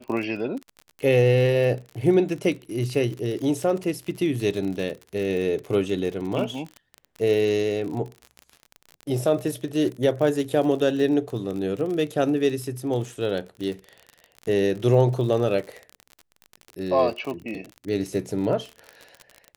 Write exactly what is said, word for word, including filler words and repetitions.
projelerin? Ee, human detect şey e, insan tespiti üzerinde e, projelerim var. Hı hı. Ee, insan tespiti yapay zeka modellerini kullanıyorum ve kendi veri setimi oluşturarak bir e, drone kullanarak e, Aa, çok iyi. veri setim var.